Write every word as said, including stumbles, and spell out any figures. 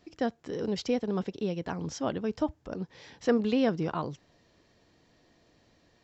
Jag tyckte att universiteten när man fick eget ansvar, det var ju toppen. Sen blev det ju allt